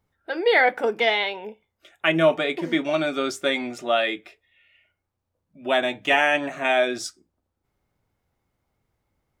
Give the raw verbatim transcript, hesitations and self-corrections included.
The Miracle Gang. I know, but it could be one of those things like when a gang has